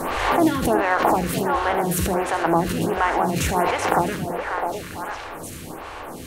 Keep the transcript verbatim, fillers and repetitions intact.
And although there are quite a few linen sprays on the market, you might want to try this product.